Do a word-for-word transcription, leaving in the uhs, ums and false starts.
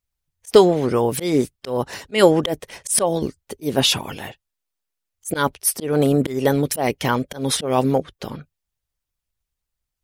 Stor och vit och med ordet sålt i versaler. Snabbt styr hon in bilen mot vägkanten och slår av motorn.